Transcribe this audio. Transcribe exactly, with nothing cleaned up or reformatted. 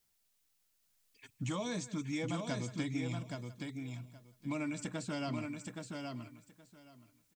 Yo estudié Yo estudié mercadotecnia. mercadotecnia. Bueno, en este caso era, bueno, en este caso era